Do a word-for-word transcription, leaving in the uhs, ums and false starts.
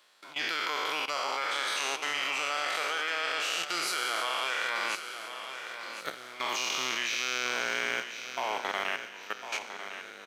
nie tylko trudna powracać z żółtymi drużynami, to również intensywna, bardzo jak pan na początku mieliśmy o